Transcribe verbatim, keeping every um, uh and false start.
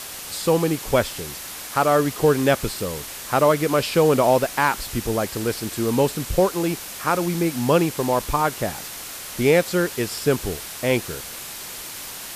So many questions. How do I record an episode? How do I get my show into all the apps people like to listen to? And most importantly, how do we make money from our podcast? The answer is simple. Anchor.